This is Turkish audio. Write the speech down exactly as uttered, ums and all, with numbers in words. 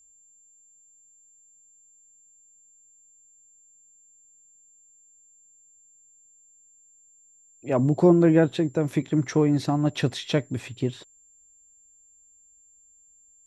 Ya bu konuda gerçekten fikrim çoğu insanla çatışacak bir fikir.